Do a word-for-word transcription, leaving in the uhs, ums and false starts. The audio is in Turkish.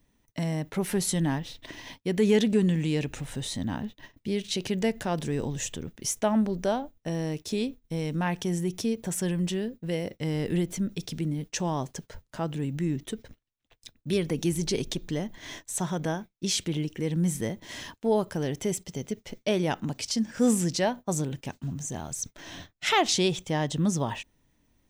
e, profesyonel ya da yarı gönüllü yarı profesyonel bir çekirdek kadroyu oluşturup İstanbul'daki e, merkezdeki tasarımcı ve e, üretim ekibini çoğaltıp kadroyu büyütüp bir de gezici ekiple sahada işbirliklerimizle bu vakaları tespit edip el yapmak için hızlıca hazırlık yapmamız lazım. Her şeye ihtiyacımız var.